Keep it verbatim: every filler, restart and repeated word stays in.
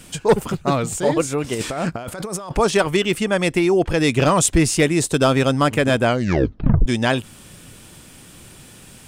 Bonjour Francis. Bonjour Gaëtan. Euh, Fais-toi-en pas, j'ai revérifié ma météo auprès des grands spécialistes d'Environnement Canada. D'une al...